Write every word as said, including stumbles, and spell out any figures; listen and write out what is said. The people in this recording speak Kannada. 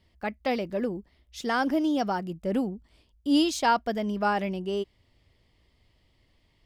ಕಟ್ಟಳೆಗಳು ಶ್ಲಾಘನೀಯವಾಗಿದ್ದರೂ, ಈ ಶಾಪದ ನಿವಾರಣೆಗೆ